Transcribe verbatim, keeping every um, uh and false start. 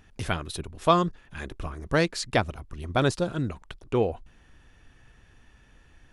He found a suitable farm, and applying the brakes, gathered up William Bannister and knocked at the door.